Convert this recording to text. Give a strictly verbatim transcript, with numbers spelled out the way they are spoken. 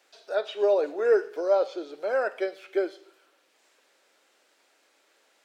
That's really weird for us as Americans because